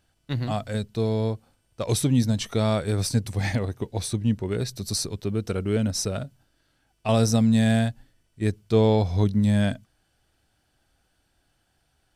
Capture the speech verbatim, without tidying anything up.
Mm-hmm. A je to, ta osobní značka je vlastně tvoje jako osobní pověst, to, co se o tebe traduje, nese, ale za mě je to hodně